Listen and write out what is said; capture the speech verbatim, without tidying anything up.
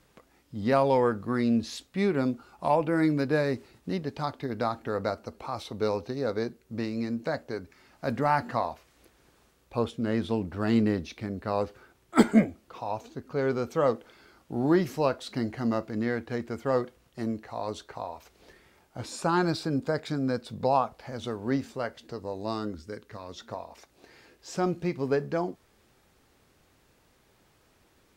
yellow or green sputum all during the day, you need to talk to your doctor about the possibility of it being infected. A dry cough. Postnasal drainage can cause cough to clear the throat. Reflux can come up and irritate the throat and cause cough. A sinus infection that's blocked has a reflex to the lungs that cause cough. Some people that don't